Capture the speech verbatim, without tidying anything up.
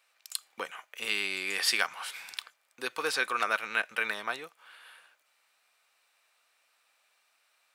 Bueno, eh, sigamos. Después de ser coronada reina de mayo,